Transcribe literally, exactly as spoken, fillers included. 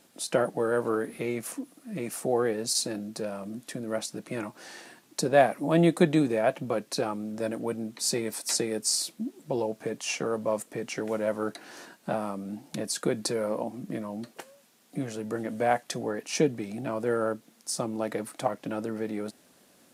start wherever A, A four is and um, tune the rest of the piano to that. When you could do that, but um, then it wouldn't say if say it's below pitch or above pitch or whatever. Um, it's good to, you know, usually bring it back to where it should be. Now there are some, like I've talked in other videos,